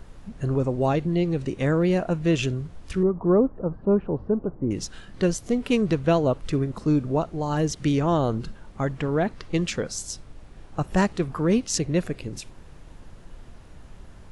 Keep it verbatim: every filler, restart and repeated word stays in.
And with a widening of the area of vision through a growth of social sympathies, does thinking develop to include what lies beyond our direct interests, a fact of great significance